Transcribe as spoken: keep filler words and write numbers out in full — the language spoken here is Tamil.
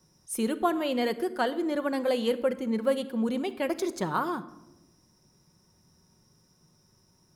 சிறுபான்மையினருக்கு கல்வி நிறுவனங்களை ஏற்படுத்தி நிர்வகிக்கும் உரிமை கிடைச்சிருச்சா?